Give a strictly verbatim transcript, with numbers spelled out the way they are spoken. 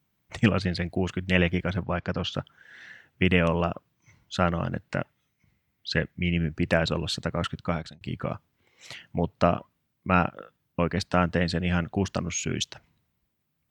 tilasin sen kuusikymmentäneljä gigasen vaikka tuossa videolla sanoin, että se minimi pitäisi olla sata kaksikymmentäkahdeksan gigaa, mutta mä oikeastaan tein sen ihan kustannussyistä.